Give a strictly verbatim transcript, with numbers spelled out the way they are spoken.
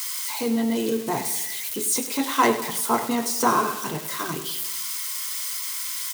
hyn yn eilbeth i sicrhau perfformiad da ar y caill.